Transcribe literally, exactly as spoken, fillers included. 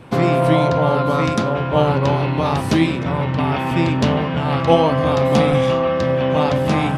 Feet on my feet, on my feet, on my feet, on my feet.